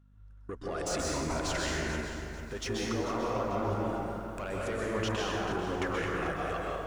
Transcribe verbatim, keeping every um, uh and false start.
Replied Season Master, that you will go out on one, but I very much doubt you will return.